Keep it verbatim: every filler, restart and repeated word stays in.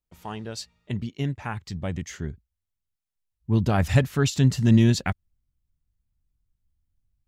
find us and be impacted by the truth. We'll dive headfirst into the news after